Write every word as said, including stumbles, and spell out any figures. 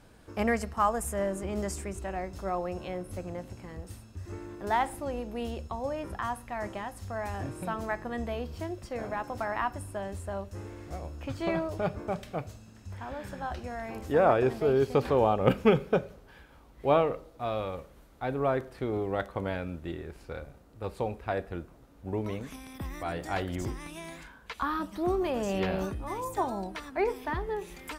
Energy policies, industries that are growing in significance. And lastly, we always ask our guests for a song recommendation to wrap up our episode. So, oh. could you tell us about your song Yeah, it's a, it's a so honor. Well, uh, I'd like to recommend this uh, the song titled "Blooming" by I U. Ah, Blooming. Yeah. Oh, are you a fan of